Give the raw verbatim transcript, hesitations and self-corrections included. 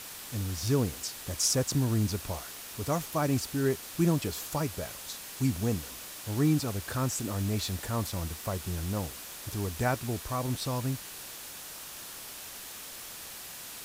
and resilience that sets Marines apart. With our fighting spirit, we don't just fight battles, we win them. Marines are the constant our nation counts on to fight the unknown. And through adaptable problem solving,